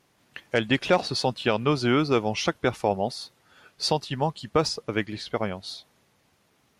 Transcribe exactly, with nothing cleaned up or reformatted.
Elle déclare se sentir nauséeuse avant chaque performance, sentiment qui passe avec l'expérience.